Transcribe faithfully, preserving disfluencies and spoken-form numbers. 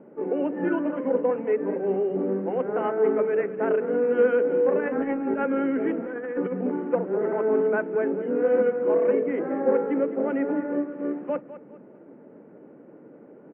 Aussi l'autre jour dans le métro, entassé comme des sardines, près d'une dame, j'étais debout, lorsque j'entendis ma voisine crier, oh, qui me prenez-vous?